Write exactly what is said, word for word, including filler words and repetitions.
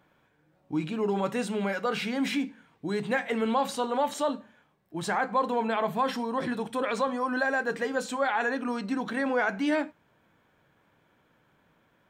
ويجي له روماتيزم وما يقدرش يمشي ويتنقل من مفصل لمفصل، وساعات برضه ما بنعرفهاش ويروح لدكتور عظام يقول له لا لا ده تلاقيه بس واقع على رجله ويديله كريم ويعديها.